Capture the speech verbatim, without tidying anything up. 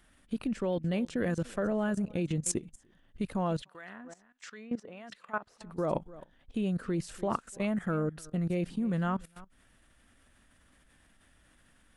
He controlled nature as a fertilizing agency. He caused grass, trees, and crops to grow. He increased flocks and herds and gave human off